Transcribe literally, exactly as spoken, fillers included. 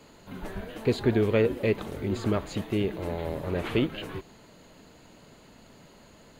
Qu'est-ce que devrait être une smart city en, en Afrique?